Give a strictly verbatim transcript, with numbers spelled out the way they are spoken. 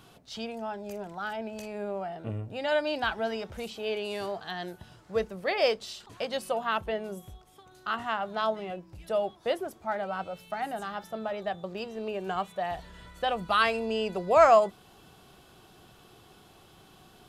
cheating on you and lying to you and, mm-hmm. you know what I mean? Not really appreciating you. And with Rich, it just so happens I have not only a dope business partner, but I have a friend and I have somebody that believes in me enough that instead of buying me the world,